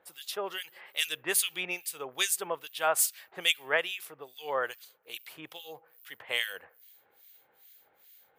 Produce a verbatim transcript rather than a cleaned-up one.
to the children, and the disobedient to the wisdom of the just, to make ready for the Lord a people prepared.